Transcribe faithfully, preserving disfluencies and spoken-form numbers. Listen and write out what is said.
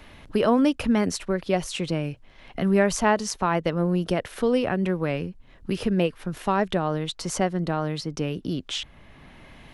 We only commenced work yesterday, and we are satisfied that when we get fully underway, we can make from five dollars to seven dollars a day each.